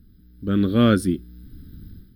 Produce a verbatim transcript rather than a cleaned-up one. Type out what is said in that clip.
بنغازي